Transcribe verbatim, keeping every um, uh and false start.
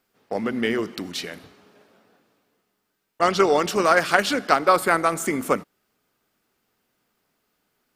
我们没有赌钱，但是我们出来还是感到相当兴奋。